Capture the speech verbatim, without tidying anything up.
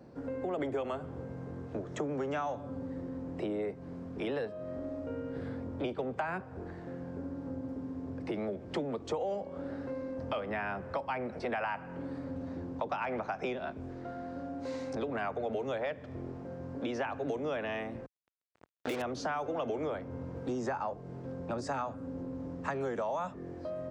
cũng là bình thường mà. Ngủ chung với nhau thì ý là đi công tác thì ngủ chung một chỗ. Ở nhà cậu anh ở trên Đà Lạt, có cả anh và Khả Thi nữa. Lúc nào cũng có bốn người hết. Đi dạo cũng bốn người này, đi ngắm sao cũng là bốn người. Đi dạo, ngắm sao, hai người đó á?